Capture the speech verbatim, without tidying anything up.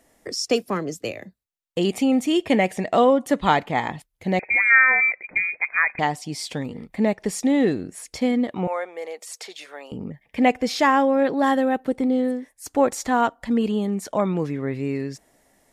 State Farm is there. A T and T connects an ode to podcasts. Connect the podcasts you stream. Connect the snooze. Ten more minutes to dream. Connect the shower, lather up with the news, sports talk, comedians, or movie reviews.